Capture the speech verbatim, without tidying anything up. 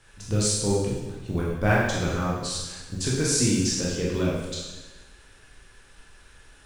Thus spoken, he went back to the house and took the seeds that he had left.